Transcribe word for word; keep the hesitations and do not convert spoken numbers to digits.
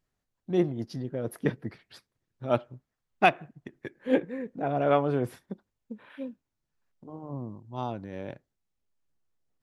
年にいち、にかいは付き合ってくれる。あのはい。なかなか面白いです。うん、まあね。